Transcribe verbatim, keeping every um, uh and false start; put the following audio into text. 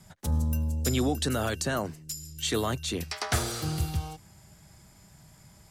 When you walked in the hotel, she liked you.